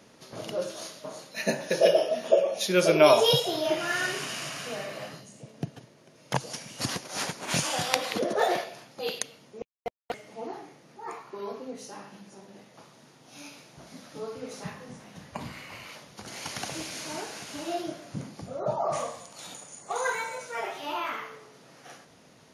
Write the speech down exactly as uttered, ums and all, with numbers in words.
She doesn't know. Did you see it, Mom? Hey, hold on. What? Go look at your stockings over there. Go look at your stockings. Okay.